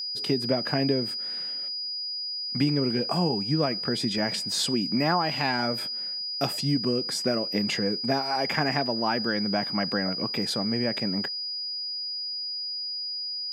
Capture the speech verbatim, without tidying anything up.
kids about kind of being able to go, oh, you like Percy Jackson, sweet. Now I have a few books that'll interest. That I kind of have a library in the back of my brain. Like, okay, so maybe I can